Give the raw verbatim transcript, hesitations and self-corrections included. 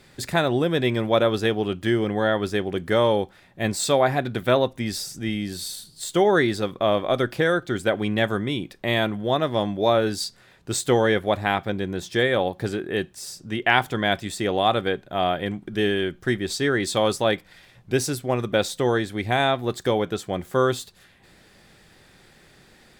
was kind of limiting in what I was able to do and where I was able to go. And so I had to develop these these stories of, of other characters that we never meet. And one of them was the story of what happened in this jail, because it, it's the aftermath. You see a lot of it uh, in the previous series. So I was like, this is one of the best stories we have. Let's go with this one first.